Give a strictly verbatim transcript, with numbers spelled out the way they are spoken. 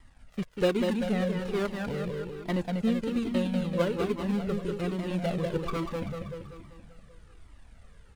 Betty began carefully, and it seemed to be aimed right at the piece of the enemy that was approaching.